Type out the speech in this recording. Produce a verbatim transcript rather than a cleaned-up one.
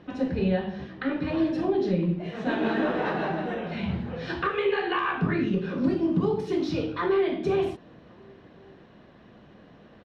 Appear and paleontology. So, I'm in the library reading books and shit. I'm at a desk.